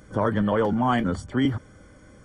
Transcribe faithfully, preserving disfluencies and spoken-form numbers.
Argon oil minus three.